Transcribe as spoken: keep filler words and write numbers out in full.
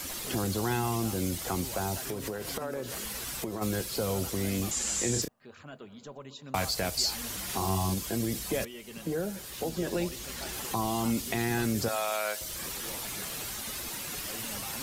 turns around and comes back with where it started. We run this, so we in this five steps, um, and we get here ultimately, um, and. Uh,